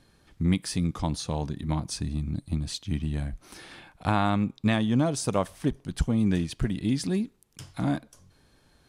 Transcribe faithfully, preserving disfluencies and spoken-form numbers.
mixing console that you might see in, in a studio. Um, now, you'll notice that I've flipped between these pretty easily. Uh,